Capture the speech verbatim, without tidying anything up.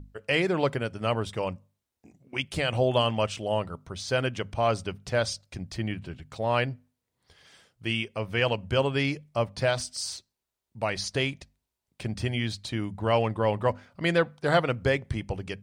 A, they're looking at the numbers going, we can't hold on much longer. Percentage of positive tests continue to decline. The availability of tests by state continues to grow and grow and grow. I mean, they're they're having to beg people to get